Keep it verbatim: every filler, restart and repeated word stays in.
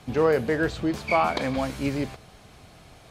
Enjoy a bigger sweet spot and want easy